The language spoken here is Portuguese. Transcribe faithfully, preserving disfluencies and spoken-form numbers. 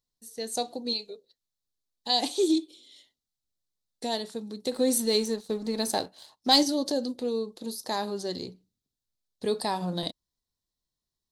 ser só comigo. Aí, cara, foi muita coincidência, foi muito engraçado. Mas voltando pro, pros carros ali. Pro carro, né?